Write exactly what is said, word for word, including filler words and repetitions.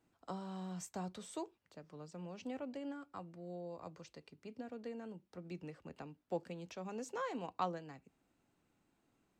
а, статусу. Це була заможня родина або, або ж таки бідна родина. Ну, про бідних ми там поки нічого не знаємо, але навіть